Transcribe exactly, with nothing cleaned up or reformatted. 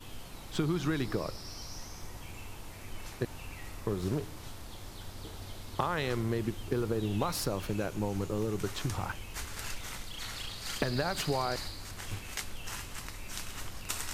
So who's really God? Or is it me? I am maybe elevating myself in that moment a little bit too high. And that's why